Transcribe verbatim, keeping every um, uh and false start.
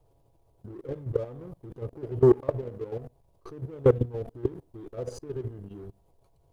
Le Ndam est un cours d'eau abondant, très bien alimenté et assez régulier.